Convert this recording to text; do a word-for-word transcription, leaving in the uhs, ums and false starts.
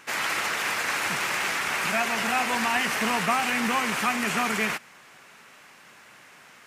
Bravo, bravo maestro Barengold, keine Sorge.